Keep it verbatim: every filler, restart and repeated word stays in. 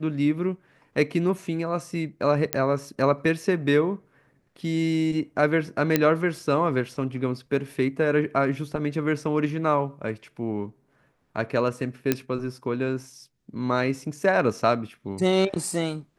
do livro é que no fim ela se ela, re- ela, se- ela percebeu que a, vers- a melhor versão, a versão, digamos, perfeita, era a- justamente a versão original. Aí, tipo, aquela sempre fez, tipo, as escolhas mais sinceras, sabe? Tipo, Sim, sim.